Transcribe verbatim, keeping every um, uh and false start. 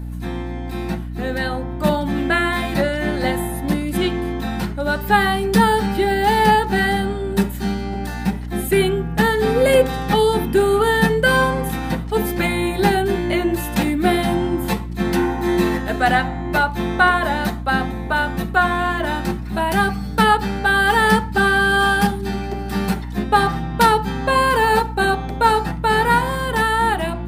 Welkom bij de lesmuziek, wat fijn dat je er bent. Zing een lied of doe een dans of speel een instrument. Para pa para pa pa para para pa para pa pa pa para pa pa para